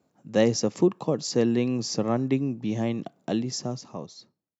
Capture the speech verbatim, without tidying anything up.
there is a food court selling serunding behind Alisa's house.